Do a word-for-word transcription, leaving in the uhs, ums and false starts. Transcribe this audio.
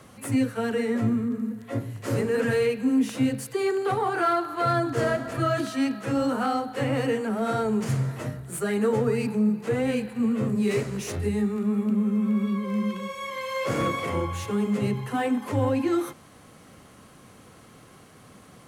sich herin. In Regen schützt ihm nur auf Wand, der Kuschigel halt er in Hand. Seine Augen beten jeden Stimm. Ich hab schon nicht kein Koyach